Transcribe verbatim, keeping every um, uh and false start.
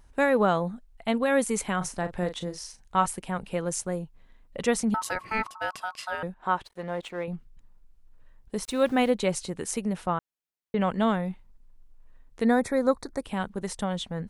Very well. And where is this house that I purchase? Asked the Count carelessly, addressing himself half to the notary. The steward made a gesture that signified, "I do not know." The notary looked at the Count with astonishment.